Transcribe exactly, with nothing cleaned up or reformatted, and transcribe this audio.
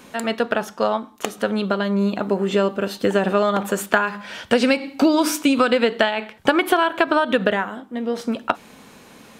Mi to prasklo, cestovní balení a bohužel prostě zarvalo na cestách, takže mi kus té vody vytek. Ta micelárka byla dobrá, nebylo s ní